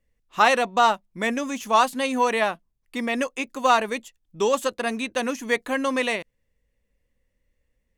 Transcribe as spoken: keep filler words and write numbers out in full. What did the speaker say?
ਹਾਏ ਰੱਬਾ! ਮੈਨੂੰ ਵਿਸ਼ਵਾਸ ਨਹੀਂ ਹੋ ਰਿਹਾ ਕਿ ਮੈਨੂੰ ਇੱਕ ਵਾਰ ਵਿੱਚ ਦੋ ਸਤਰੰਗੀ ਧਨੁਸ਼ ਵੇਖਣ ਨੂੰ ਮਿਲੇ!